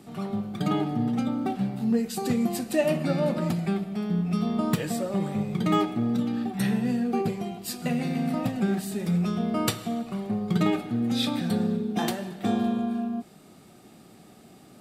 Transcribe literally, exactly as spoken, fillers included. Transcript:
Makes things to take away. It's alright. Everything's everything. She come and go.